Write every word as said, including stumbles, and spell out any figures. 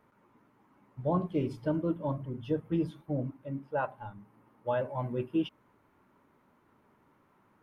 Bonnke stumbled onto Jeffrey's home in Clapham while on vacation.